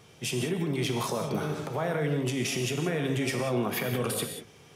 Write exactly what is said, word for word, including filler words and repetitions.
Ишендері күнге жібіқлатына. Вай районынжы ишен жирма елінже жұралына Феодоростик.